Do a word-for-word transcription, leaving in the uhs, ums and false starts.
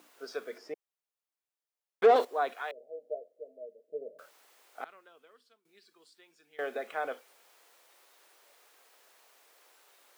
specific scene. Felt like I had heard that somewhere before. I don't know. There were some musical stings in here that kind of